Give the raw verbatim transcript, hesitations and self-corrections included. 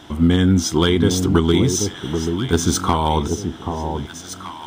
Min's latest release. This is called